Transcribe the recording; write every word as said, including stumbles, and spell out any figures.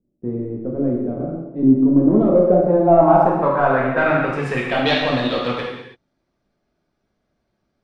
se toca la guitarra. En, como en una o dos canciones nada más se toca la guitarra, entonces se cambia con el otro que